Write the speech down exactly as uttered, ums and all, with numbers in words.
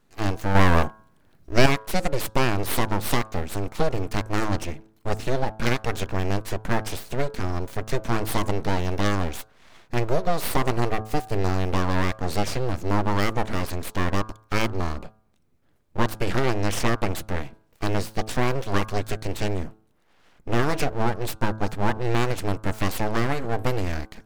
And Ferrara. The activity spans several sectors, including technology, with Hewlett-Packard's agreement to purchase three com for two point seven billion dollars, and Google's seven hundred fifty million dollars acquisition of mobile advertising startup AdMob. What's behind this shopping spree, and is the trend likely to continue? Knowledge at Wharton spoke with Wharton management professor Larry Rabiniak